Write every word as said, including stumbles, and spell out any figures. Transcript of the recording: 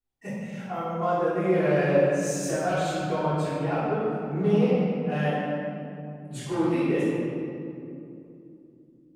À un moment donné, heu, ça marche si tu con tu regardes là, mais heu, du côté de